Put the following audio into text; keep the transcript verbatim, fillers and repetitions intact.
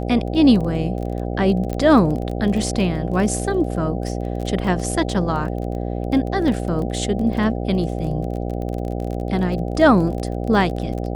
And anyway, I don't understand why some folks should have such a lot and other folks shouldn't have anything. And I don't like it.